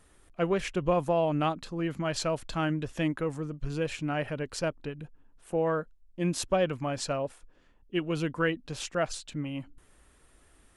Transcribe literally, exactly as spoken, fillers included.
I wished above all not to leave myself time to think over the position I had accepted, for, in spite of myself, it was a great distress to me.